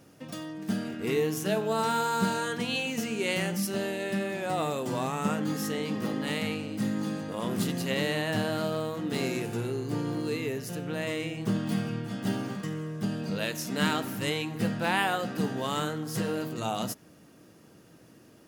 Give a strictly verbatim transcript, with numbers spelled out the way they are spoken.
Is there one easy answer or one single name? Won't you tell me who is to blame? Let's now think about the ones who have lost.